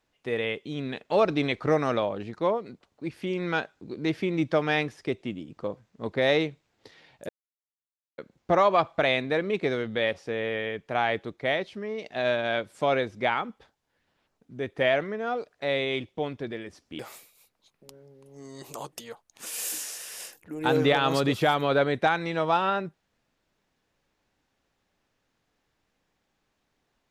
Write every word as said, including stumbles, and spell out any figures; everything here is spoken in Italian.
in ordine cronologico i film, dei film di Tom Hanks che ti dico, ok? Eh, Prova a prendermi, che dovrebbe essere Try to Catch Me, eh, Forrest Gump, The Terminal e Il Ponte delle Spie. Mm, oddio. L'unico Andiamo, diciamo, da metà anni novanta.